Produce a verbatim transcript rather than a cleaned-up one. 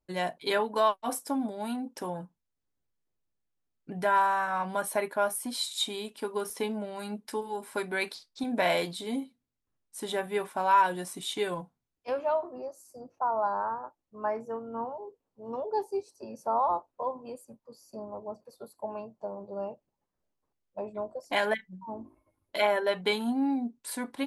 Olha, eu gosto muito da uma série que eu assisti, que eu gostei muito, foi Breaking Bad. Você já viu falar? Já assistiu? Eu já ouvi assim falar, mas eu não nunca assisti, só ouvi assim por cima, algumas pessoas comentando, né? Mas nunca assisti. Ela é, Não. ela é bem